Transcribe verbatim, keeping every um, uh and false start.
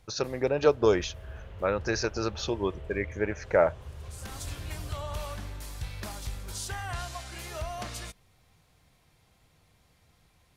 Se eu não me engano é dia dois, mas não tenho certeza absoluta, teria que verificar.